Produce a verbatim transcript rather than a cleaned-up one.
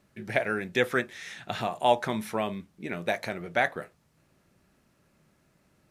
bad, or indifferent, uh, all come from, you know, that kind of a background.